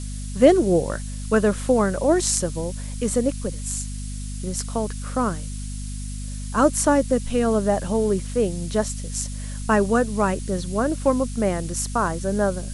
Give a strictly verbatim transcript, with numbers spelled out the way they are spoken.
Then war, whether foreign or civil, is iniquitous. It is called crime. Outside the pale of that holy thing, justice, by what right does one form of man despise another?